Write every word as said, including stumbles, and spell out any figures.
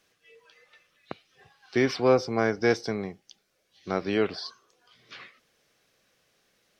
This was my destiny, not yours.